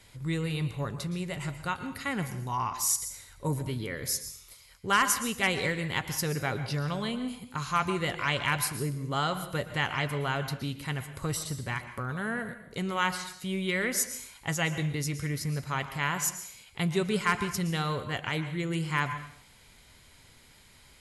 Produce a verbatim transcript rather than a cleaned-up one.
really important to me that have gotten kind of lost over the years. Last week, I aired an episode about journaling, a hobby that I absolutely love, but that I've allowed to be kind of pushed to the back burner in the last few years as I've been busy producing the podcast. And you'll be happy to know that I really have